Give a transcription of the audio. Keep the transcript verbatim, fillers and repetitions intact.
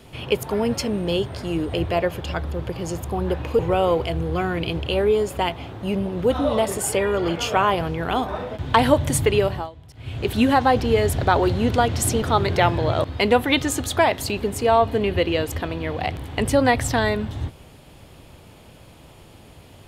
It's going to make you a better photographer because it's going to put, grow and learn in areas that you wouldn't necessarily try on your own. I hope this video helped. If you have ideas about what you'd like to see, comment down below. And don't forget to subscribe so you can see all of the new videos coming your way. Until next time.